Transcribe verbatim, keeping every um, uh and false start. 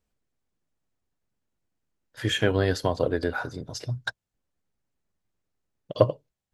في شي أغنية اسمها طائر الليل الحزين أصلا. آه.